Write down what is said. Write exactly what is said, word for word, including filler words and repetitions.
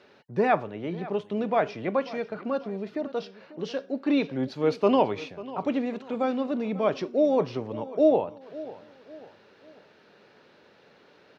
Де вона? Я її просто не бачу. Я бачу, як Ахметов і Фірташ лише укріплюють своє становище. А потім я відкриваю новини і бачу, от же воно, от.